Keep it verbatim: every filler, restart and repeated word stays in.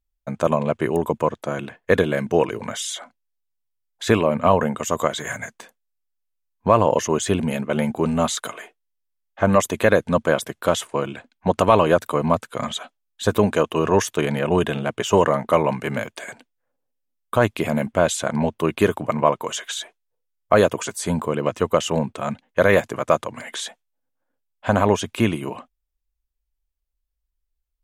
hän talon läpi ulkoportaille edelleen puoliunessa. Silloin aurinko sokaisi hänet. Valo osui silmien väliin kuin naskali. Hän nosti kädet nopeasti kasvoille, mutta valo jatkoi matkaansa. Se tunkeutui rustojen ja luiden läpi suoraan kallon pimeyteen. Kaikki hänen päässään muuttui kirkuvan valkoiseksi. Ajatukset sinkoilivat joka suuntaan ja räjähtivät atomeiksi. Hän halusi kiljua.